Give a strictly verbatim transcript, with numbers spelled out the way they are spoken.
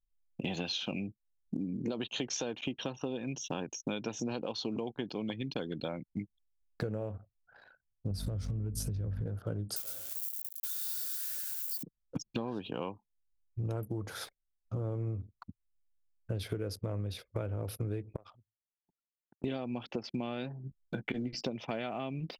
Ja, das ist schon glaube ich, kriegst du halt viel krassere Insights, ne? Das sind halt auch so Locals ohne Hintergedanken. Genau. Das war schon witzig auf jeden Fall, die Zeit. Das glaube ich auch. Na gut. Ähm, ich würde erst mal mich weiter auf den Weg machen. Ja, mach das mal. Genieß deinen Feierabend.